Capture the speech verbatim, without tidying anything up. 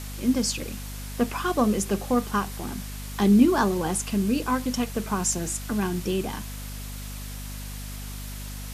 industry. The problem is the core platform. A new L O S can re-architect the process around data.